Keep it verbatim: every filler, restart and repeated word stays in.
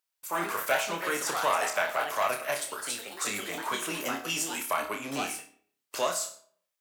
Find professional-grade supplies backed by product experts so you can quickly and easily find what you need. Plus,